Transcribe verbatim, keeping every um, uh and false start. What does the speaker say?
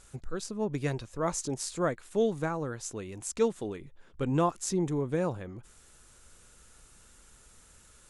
Percival began to thrust and strike full valorously and skillfully, but naught seemed to avail him.